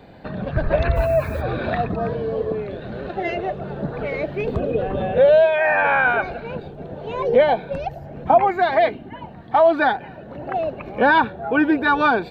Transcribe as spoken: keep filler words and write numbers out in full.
Yeah! Yeah! How was that? Hey! How was that? Yeah? What do you think that was?